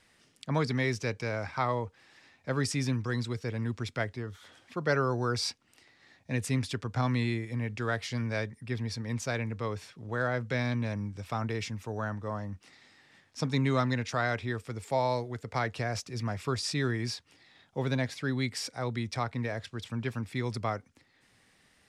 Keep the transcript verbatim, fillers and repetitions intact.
I'm always amazed at uh, how every season brings with it a new perspective, for better or worse. And it seems to propel me in a direction that gives me some insight into both where I've been and the foundation for where I'm going. Something new I'm going to try out here for the fall with the podcast is my first series. Over the next three weeks, I will be talking to experts from different fields about